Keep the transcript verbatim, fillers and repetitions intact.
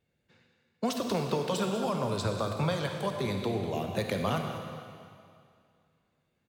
Musta tuntuu tosi luonnolliselta, että kun meille kotiin tullaan tekemään